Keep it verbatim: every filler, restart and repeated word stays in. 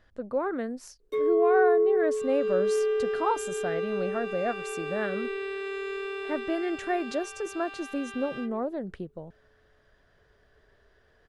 The Gormans, who are our nearest neighbors to Call Society, and we hardly ever see them, have been in trade just as much as these Milton Northern people.